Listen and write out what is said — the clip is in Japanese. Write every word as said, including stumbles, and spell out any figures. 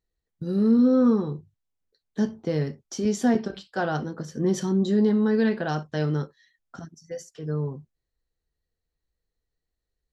うーん。だって小さい時からなんかさね、さんじゅうねんまえぐらいからあったような感じですけど、